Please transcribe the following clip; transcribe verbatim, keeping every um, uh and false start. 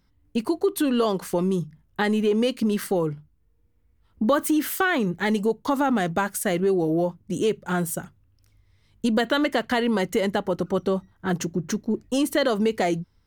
E kuku too long for me and e dey make me fall. But e fine and e go cover my backside wey wowo, the ape answer. E better make I carry my tail enter potopoto and chuku chuku instead of make I